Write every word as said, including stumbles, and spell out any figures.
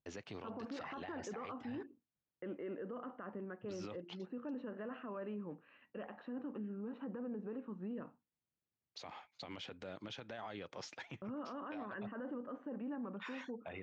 ذكي وردة خطير، حتى فعلها الإضاءة فيه، ساعتها. ال- الإضاءة بتاعت المكان، بالظبط. الموسيقى اللي شغالة حواليهم، رياكشناتهم. المشهد ده بالنسبة لي فظيع. صح صح، مشهد ده مشهد ده يعيط اصلا. اه اه انا انا لحد دلوقتي بتأثر بيه لما بشوفه. أيوة.